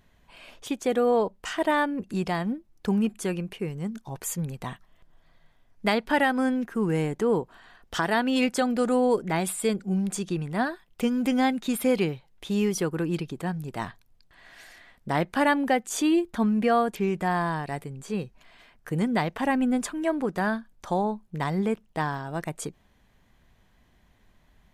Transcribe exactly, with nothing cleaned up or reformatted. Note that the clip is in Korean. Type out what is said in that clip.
실제로 파람이란 독립적인 표현은 없습니다. 날파람은 그 외에도 바람이 일 정도로 날쌘 움직임이나 등등한 기세를 비유적으로 이르기도 합니다. 날파람같이 덤벼들다라든지 그는 날파람 있는 청년보다 더 날랬다와 같이